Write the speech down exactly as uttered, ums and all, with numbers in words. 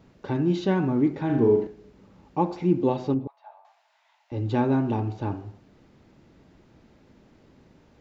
Kanisha Marican Road, Oxley Blossom Hotel and Jalan Lam Sam.